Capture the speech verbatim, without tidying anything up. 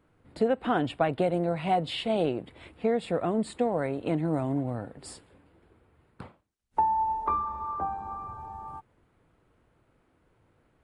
to the punch by getting her head shaved. Here's her own story in her own words.